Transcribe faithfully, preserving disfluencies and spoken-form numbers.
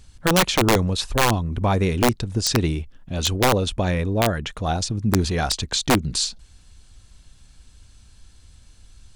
Her lecture room was thronged by the elite of the city, as well as by a large class of enthusiastic students.